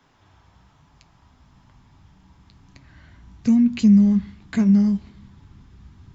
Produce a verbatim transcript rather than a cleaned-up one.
дом кино канал